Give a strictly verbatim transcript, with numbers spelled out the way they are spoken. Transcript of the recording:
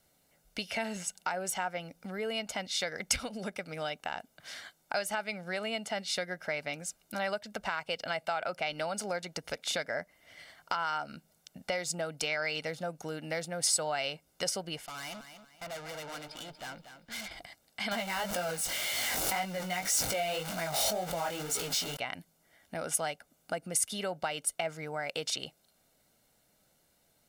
because I was having really intense sugar. Don't look at me like that. I was having really intense sugar cravings, and I looked at the packet, and I thought, okay, no one's allergic to th- sugar. Um, there's no dairy, there's no gluten, there's no soy. This will be fine, and I really wanted to eat them. And I had those, and the next day, my whole body was itchy again. And it was like, like mosquito bites everywhere, itchy.